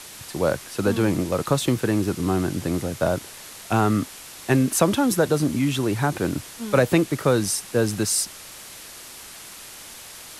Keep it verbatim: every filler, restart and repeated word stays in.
to work. So they're doing a lot of costume fittings at the moment and things like that. Um, and sometimes that doesn't usually happen. Mm. But I think because there's this